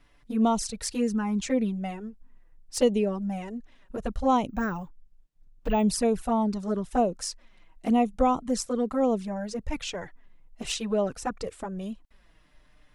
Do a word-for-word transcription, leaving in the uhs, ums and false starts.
"You must excuse my intruding, ma'am," said the old man, with a polite bow, "but I'm so fond of little folks, and I've brought this little girl of yours a picture, if she will accept it from me."